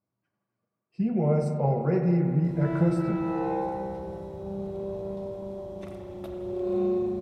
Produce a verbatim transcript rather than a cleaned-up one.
He was already reaccustomed.